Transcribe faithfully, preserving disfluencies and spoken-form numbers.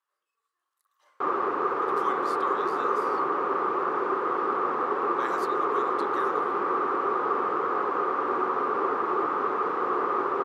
The point of the story is this. I asked you to wait together.